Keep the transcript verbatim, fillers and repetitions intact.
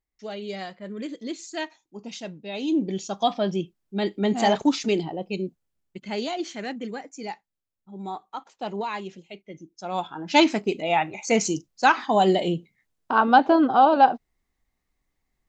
شوية كانوا لسه متشبعين بالثقافة دي، ما ما انسلخوش منها. لكن بتهيألي الشباب دلوقتي لا، هم أكثر وعي في الحتة دي بصراحة. أنا شايفة كده، يعني إحساسي صح ولا إيه؟ عامة اه لا